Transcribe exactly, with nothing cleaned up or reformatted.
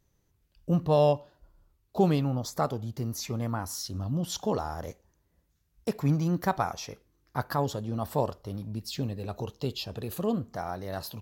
un po' come in uno stato di tensione massima muscolare e quindi incapace, a causa di una forte inibizione della corteccia prefrontale, la struttura